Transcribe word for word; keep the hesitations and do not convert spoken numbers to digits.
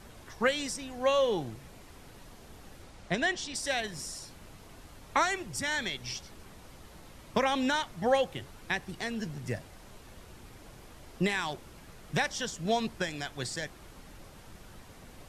Crazy road. And then she says, I'm damaged, but I'm not broken at the end of the day. Now, that's just one thing that was said.